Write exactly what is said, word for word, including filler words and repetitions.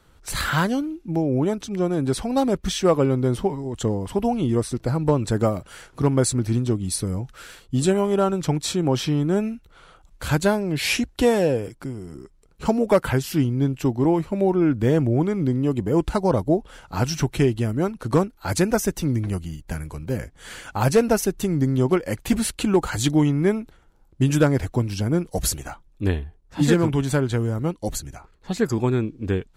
사 년, 뭐 오 년쯤 전에 이제 성남에프씨와 관련된 소, 저, 소동이 일었을 때 한번 제가 그런 말씀을 드린 적이 있어요. 이재명이라는 정치 머신은 가장 쉽게 그, 혐오가 갈 수 있는 쪽으로 혐오를 내모는 능력이 매우 탁월하고 아주 좋게 얘기하면 그건 아젠다 세팅 능력이 있다는 건데 아젠다 세팅 능력을 액티브 스킬로 가지고 있는 민주당의 대권 주자는 없습니다. 네. 이재명 그, 도지사를 제외하면 없습니다. 사실 그거는 근데